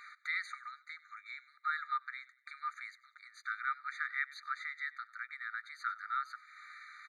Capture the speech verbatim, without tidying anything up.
ते सोडून ती भुरगीं मोबायल वापरीत किंवा फेसबुक इंस्टाग्राम अशा ॲप्स अशें जे तंत्रगिन्यानाची साधनां आसा